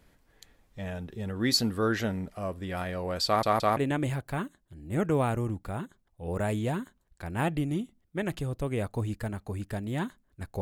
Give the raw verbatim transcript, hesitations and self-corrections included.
And in a recent version of the iOS app, na mihaka nĩ ũndũ wa rũruka, ũraiya kana ndini mena kĩhoto gĩa kũhika na kũhikania na